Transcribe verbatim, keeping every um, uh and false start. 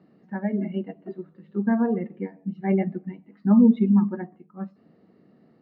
väljaheidete suhtes tugev allergia, mis väljendub näiteks nohu, silmapõletiku vastu.